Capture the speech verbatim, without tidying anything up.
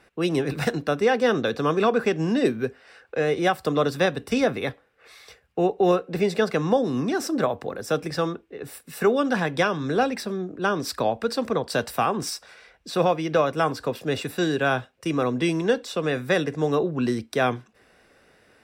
Och ingen vill vänta till Agenda, utan man vill ha besked nu eh, i Aftonbladets webb-tv. Och, och det finns ganska många som drar på det. Så att liksom, från det här gamla liksom, landskapet som på något sätt fanns, så har vi idag ett landskap som är tjugofyra timmar om dygnet, som är väldigt många olika